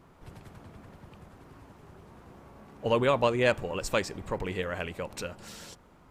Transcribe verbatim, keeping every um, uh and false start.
Although we are by the airport, let's face it, we probably hear a helicopter.